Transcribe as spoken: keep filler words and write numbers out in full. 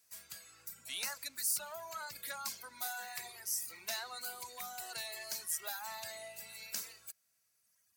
The end can be so uncompromised, you never know what it's like.